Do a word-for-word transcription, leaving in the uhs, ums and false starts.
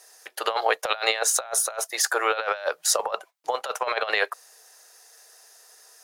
tudom, hogy talán ilyen száz-száztíz körül eleve szabad vontatva, meg anélkül